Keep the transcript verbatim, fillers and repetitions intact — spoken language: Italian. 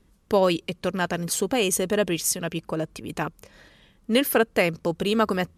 Poi è tornata nel suo paese per aprirsi una piccola attività. Nel frattempo, prima come